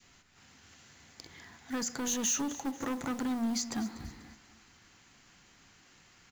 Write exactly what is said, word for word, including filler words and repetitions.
расскажи шутку про программиста